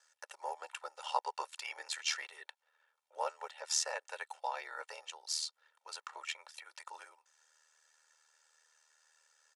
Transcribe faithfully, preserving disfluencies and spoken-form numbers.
At the moment when the hubbub of demons retreated, one would have said that a choir of angels was approaching through the gloom.